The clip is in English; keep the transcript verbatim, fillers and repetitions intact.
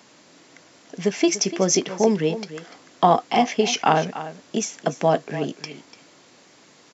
The fixed deposit home rate, or F H R, is a board rate.